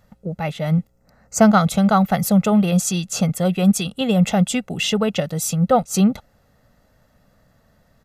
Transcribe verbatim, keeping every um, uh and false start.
五百人。香港全港反送中联席谴责远景一连串拘捕示威者的行动形同